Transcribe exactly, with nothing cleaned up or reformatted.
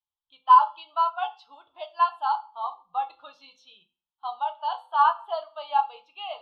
किताब किनबा पर छूट भेटला सँ हम बड खुशी छी। हमर त सात सौ रुपया बचि गेल।